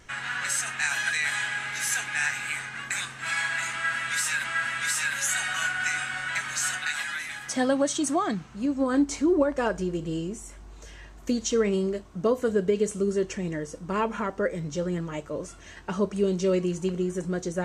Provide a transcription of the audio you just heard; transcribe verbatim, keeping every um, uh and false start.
You're so out there. You're so not here. You see, you see, you're so up there. And we're so out there. Tell her what she's won. You've won two workout D V Ds featuring both of the Biggest Loser trainers, Bob Harper and Jillian Michaels. I hope you enjoy these D V Ds as much as I